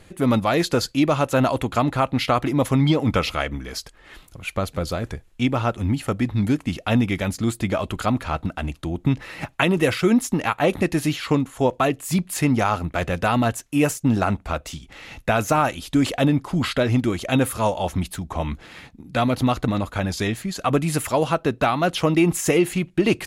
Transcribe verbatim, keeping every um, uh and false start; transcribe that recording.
wenn man weiß, dass Eberhard seine Autogrammkartenstapel immer von mir unterschreiben lässt. Aber Spaß beiseite. Eberhard und mich verbinden wirklich einige ganz lustige Autogrammkarten-Anekdoten. Eine der schönsten ereignete sich schon vor bald siebzehn Jahren bei der damals ersten Landpartie. Da sah ich durch einen Kuhstall hindurch eine Frau auf mich zukommen. Damals machte man noch keine Selfies, aber diese Frau hatte damals schon den Selfie-Blick.